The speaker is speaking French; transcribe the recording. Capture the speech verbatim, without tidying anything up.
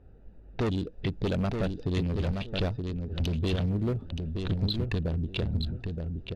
Telle était la mappa selenographica de Béramulo, que consultait Barbicane.